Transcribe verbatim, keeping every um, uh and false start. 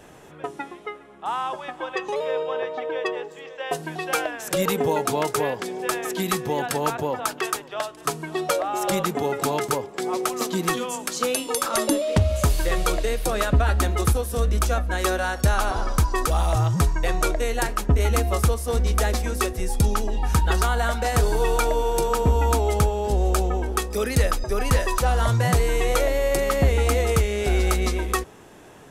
Skitty bo bo bo, skitty bo bo bo, skitty bo bo bo, skitty. J on the beat. Them go there for your back, them go so so the chop na your radar. Wow. Them go there like the tele for so so the diffuse with his school. Na Jean Lambert oh. Tori dem, tori dem, Jean Lambert.